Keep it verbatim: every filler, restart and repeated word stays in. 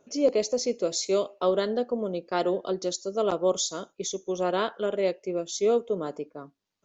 Atès aquesta situació, hauran de comunicar-ho al gestor de la borsa i suposarà la reactivació automàtica.